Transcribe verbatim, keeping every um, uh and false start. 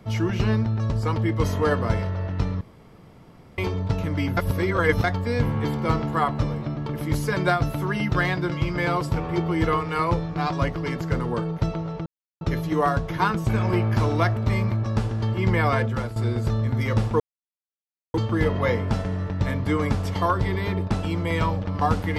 Intrusion, some people swear by it. It can be very effective if done properly. If you send out three random emails to people you don't know, not likely it's going to work. If you are constantly collecting email addresses in the appropriate way and doing targeted email marketing